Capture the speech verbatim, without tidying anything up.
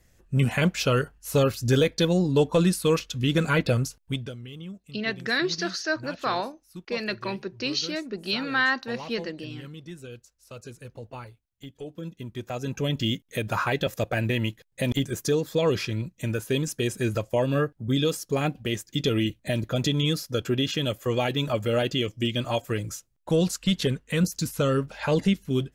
New Hampshire serves delectable, locally sourced vegan items with the menu. In het gunstigste geval kan de competitie begin maart weer verder gaan. Desserts such as apple pie. It opened in two thousand twenty at the height of the pandemic, and it is still flourishing in the same space as the former Willow's plant-based eatery and continues the tradition of providing a variety of vegan offerings. Cole's Kitchen aims to serve healthy food